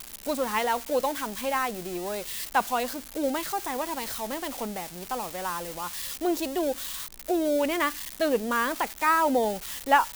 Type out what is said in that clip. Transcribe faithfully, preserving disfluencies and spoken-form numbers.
กูสุดท้ายแล้วกูต้องทำให้ได้อยู่ดีเว้ยแต่พอยคือกูไม่เข้าใจว่าทำไมเขาไม่เป็นคนแบบนี้ตลอดเวลาเลยวะมึงคิดดูกูเนี่ยนะตื่นมาตั้งแต่เก้าโมงแล้ว